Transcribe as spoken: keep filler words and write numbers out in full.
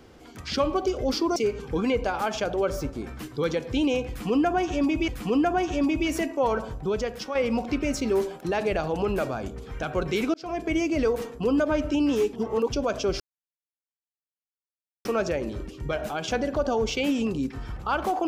সম্প্রতি অসুর আছে অভিনেতা আরশাদ ওয়ারসিকে। দু হাজার তিনে মুন্নাভাই এমবিবি মুন্নাভাই এমবিবিএস এর পর দু হাজার ছয়ে মুক্তি পেয়েছিল লাগে রাহো মুন্নাভাই। তারপর দীর্ঘ সময় পেরিয়ে গেলেও মুন্নাভাই তিন নিয়ে একটু অনুচবাচ্য শোনা যায়নি। এবার আরশাদের কথাও সেই ইঙ্গিত, আর কখনো